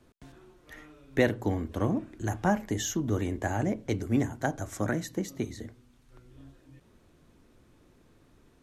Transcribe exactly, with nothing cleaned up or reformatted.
Per contro, la parte sud-orientale è dominata da foreste estese.